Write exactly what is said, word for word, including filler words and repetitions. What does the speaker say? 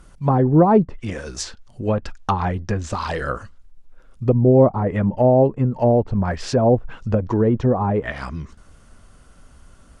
My right is what I desire. The more I am all in all to myself, the greater I am.